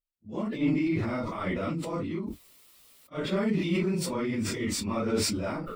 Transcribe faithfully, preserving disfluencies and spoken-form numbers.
What indeed have I done for you? A child even soils its mother's lap.